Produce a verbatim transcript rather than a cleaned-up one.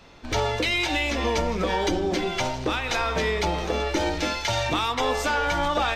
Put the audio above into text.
Y ninguno baila bien. Vamos a bailar.